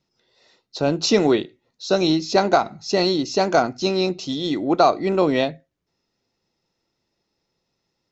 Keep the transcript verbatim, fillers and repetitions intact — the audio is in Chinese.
陈庆伟，生于香港，现役香港精英体育舞蹈运动员。